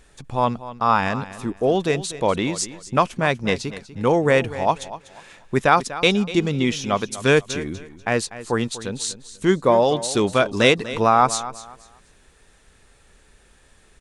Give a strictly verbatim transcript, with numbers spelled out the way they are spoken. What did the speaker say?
upon iron through all dense bodies, not magnetic nor red-hot, without any diminution of its virtue, as, for instance, through gold, silver, lead, glass,